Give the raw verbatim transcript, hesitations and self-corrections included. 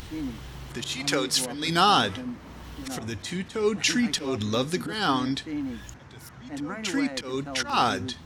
The she-toads friendly nod, for the two-toed tree-toad loved the ground, and the three-toed tree-toad trod.